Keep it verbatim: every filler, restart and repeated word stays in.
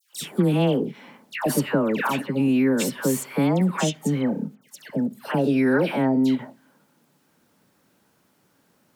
Q and A episode after the year. So send questions in. It's been quite a year, and